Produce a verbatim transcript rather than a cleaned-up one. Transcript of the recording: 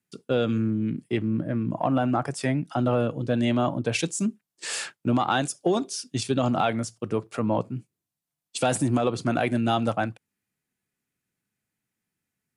ähm, eben im Online-Marketing andere Unternehmer unterstützen. Nummer eins. Und ich will noch ein eigenes Produkt promoten. Ich weiß nicht mal, ob ich meinen eigenen Namen da rein